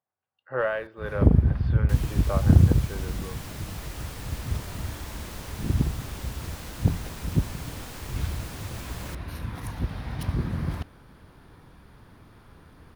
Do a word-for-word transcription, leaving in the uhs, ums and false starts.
Her eyes lit up as soon as she saw him enter the room.